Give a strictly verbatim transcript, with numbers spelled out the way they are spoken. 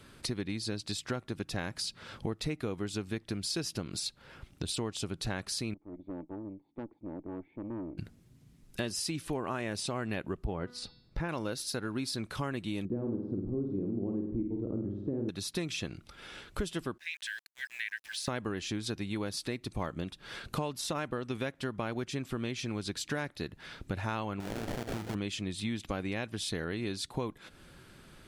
activities as destructive attacks or takeovers of victim systems, the sorts of attacks seen, for example, in Stuxnet or Shamoon. As C four I S R Net reports, panelists at a recent Carnegie Endowment Symposium wanted people to understand the distinction. Christopher Painter, coordinator for cyber issues at the U S State Department, called cyber the vector by which information was extracted, but how and what information is used by the adversary is, quote,